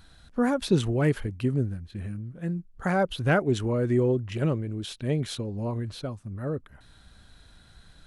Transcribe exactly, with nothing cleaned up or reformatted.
Perhaps his wife had given them to him, and perhaps that was why the old gentleman was staying so long in South America.